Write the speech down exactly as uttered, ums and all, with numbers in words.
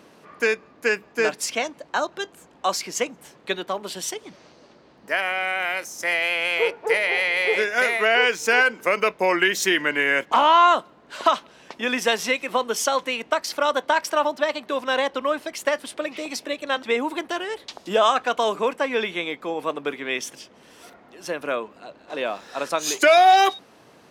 Te, te, te. Maar het schijnt, help het als je zingt. Kun je het anders eens zingen? De C T T. Wij zijn van de politie, meneer. Ah, ha. Jullie zijn zeker van de cel tegen taxfraude, taakstrafontwijking, tovenarij, toernooiflex, tijdverspilling, tegenspreken en tweehoevigen terreur? Ja, ik had al gehoord dat jullie gingen komen van de burgemeester. Zijn vrouw, allee ja, haar zang... Stop!